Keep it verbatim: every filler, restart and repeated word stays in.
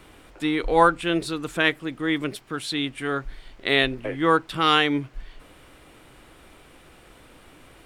the origins of the faculty grievance procedure and your time